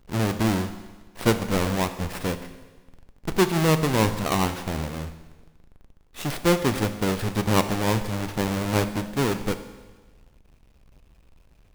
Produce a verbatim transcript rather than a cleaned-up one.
"Maybe," said the girl walking stick, "but they do not belong to our family." She spoke as if those who did not belong to her family might be good, but